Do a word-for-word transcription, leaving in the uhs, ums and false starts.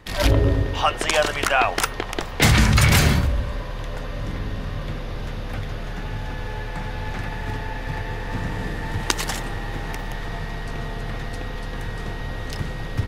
Hunt the enemy down.